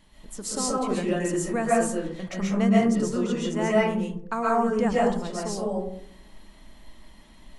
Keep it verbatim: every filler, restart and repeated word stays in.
Its solitude that is aggressive and tremendous delusion is agony, hourly death to my soul.